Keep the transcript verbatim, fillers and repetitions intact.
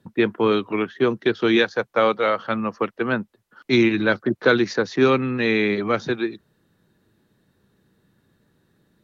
tiempo de corrección, que eso ya se ha estado trabajando fuertemente. Y la fiscalización eh, va a ser